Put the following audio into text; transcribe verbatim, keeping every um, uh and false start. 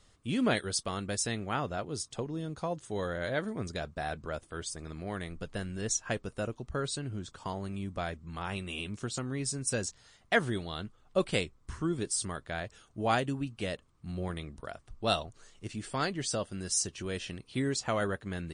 You might respond by saying, wow, that was totally uncalled for. Everyone's got bad breath first thing in the morning. But then this hypothetical person who's calling you by my name for some reason says, everyone, okay, prove it, smart guy. Why do we get morning breath? Well, if you find yourself in this situation, here's how I recommend that